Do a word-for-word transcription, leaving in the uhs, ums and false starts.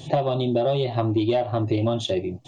توانیم برای همدیگر همپیمان شویم.